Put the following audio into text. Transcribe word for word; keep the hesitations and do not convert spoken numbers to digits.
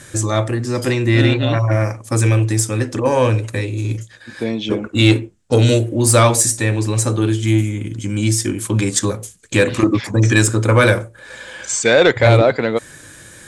lá para eles aprenderem Uhum, a fazer manutenção eletrônica e, entendi. e como usar o sistema, os lançadores de, de míssil e foguete lá, que era o produto da empresa que eu trabalhava. Sério? Aí, Caraca, o negócio.